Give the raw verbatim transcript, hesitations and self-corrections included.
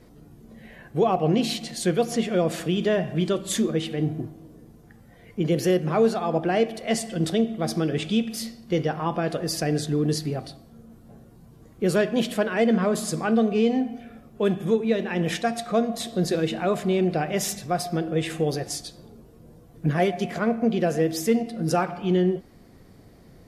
Wo aber nicht, so wird sich euer Friede wieder zu euch wenden. In demselben Hause aber bleibt, esst und trinkt, was man euch gibt, denn der Arbeiter ist seines Lohnes wert. Ihr sollt nicht von einem Haus zum anderen gehen, und wo ihr in eine Stadt kommt und sie euch aufnehmen, da esst, was man euch vorsetzt. Und heilt die Kranken, die da selbst sind, und sagt ihnen,